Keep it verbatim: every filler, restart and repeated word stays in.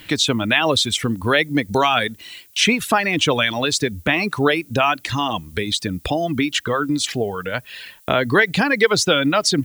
Get some analysis from Greg McBride, Chief Financial Analyst at Bankrate dot com, based in Palm Beach Gardens, Florida. Uh, Greg, kind of give us the nuts and